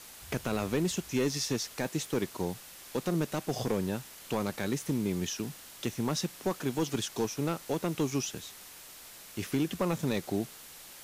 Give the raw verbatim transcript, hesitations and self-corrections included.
Καταλαβαίνεις ότι έζησες κάτι ιστορικό όταν μετά από χρόνια το ανακαλείς στη μνήμη σου και θυμάσαι πού ακριβώς βρισκόσουνα όταν το ζούσες. Οι φίλοι του Παναθηναϊκού